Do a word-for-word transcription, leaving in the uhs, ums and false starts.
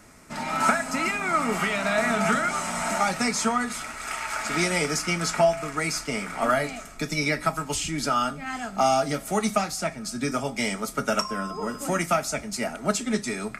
Back to you, V N A and Drew. All right, thanks, George. So V N A, this game is called the race game, all right? Good thing you got comfortable shoes on. Uh, you have forty-five seconds to do the whole game. Let's put that up there on the board. forty-five seconds, yeah. What you're going to do